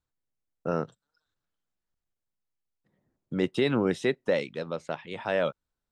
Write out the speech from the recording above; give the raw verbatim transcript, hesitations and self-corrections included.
اه. مئتين وستة إجابة صحيحة يا ولد.